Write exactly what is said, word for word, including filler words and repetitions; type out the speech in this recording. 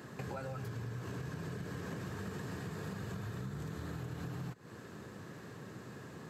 qua luôn.